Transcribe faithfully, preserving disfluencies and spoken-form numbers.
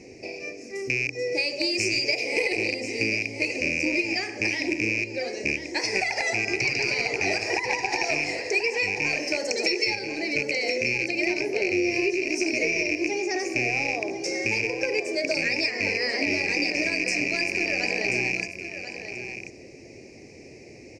대기실에 구빈가? 대기실? 아, 좋아, 좋아. 대기실 무대 밑에 저기 살았어요. 대기실에 호정이 살았어요. 행복하게 지내던 아니야, 아니야, 아니야, 아니야. 그런 진부한 스토리를 가지고 있잖아요.